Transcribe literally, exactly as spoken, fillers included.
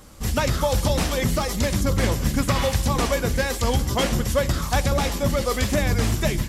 Nightfall calls for excitement to build, cause I won't tolerate a dancer who perpetrates, acting like the rhythm he can't escape.